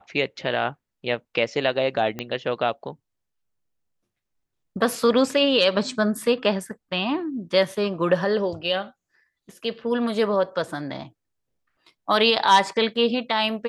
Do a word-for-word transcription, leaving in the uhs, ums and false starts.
काफी अच्छा रहा, या कैसे लगा ये गार्डनिंग का शौक आपको? बस शुरू से ही है, बचपन से कह सकते हैं। जैसे गुड़हल हो गया, इसके फूल मुझे बहुत पसंद है। और ये आजकल के ही टाइम पे